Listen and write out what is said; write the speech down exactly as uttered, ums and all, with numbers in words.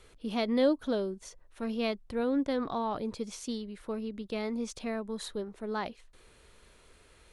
He had no clothes, for he had thrown them all into the sea before he began his terrible swim for life.